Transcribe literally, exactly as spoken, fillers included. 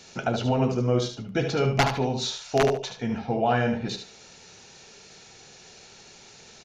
as one of the most bitter battles fought in Hawaiian history.